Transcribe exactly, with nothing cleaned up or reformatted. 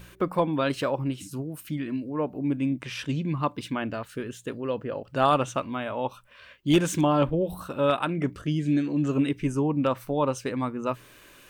bekommen, weil ich ja auch nicht so viel im Urlaub unbedingt geschrieben habe. Ich meine, dafür ist der Urlaub ja auch da. Das hat man ja auch jedes Mal hoch äh, angepriesen in unseren Episoden davor, dass wir immer gesagt